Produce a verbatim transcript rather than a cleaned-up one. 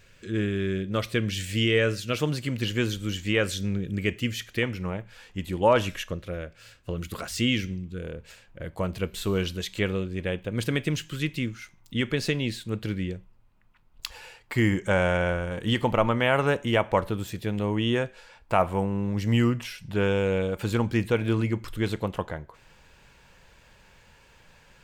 uh, nós temos vieses, nós falamos aqui muitas vezes dos vieses negativos que temos, não é? Ideológicos, contra, falamos do racismo, de, uh, contra pessoas da esquerda ou da direita, mas também temos positivos. E eu pensei nisso no outro dia, que uh, ia comprar uma merda e à porta do sítio onde eu ia estavam uns miúdos de, a fazer um peditório da Liga Portuguesa contra o Cancro.